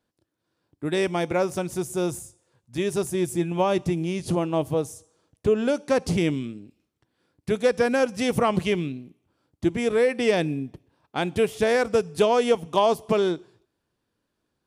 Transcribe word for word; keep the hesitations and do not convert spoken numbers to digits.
Today, my brothers and sisters, Jesus is inviting each one of us to look at Him, to get energy from Him, to be radiant, and to share the joy of gospel